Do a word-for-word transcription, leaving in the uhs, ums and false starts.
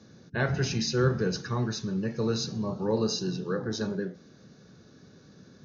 After she served as Congressman Nicholas Mavroulis' representative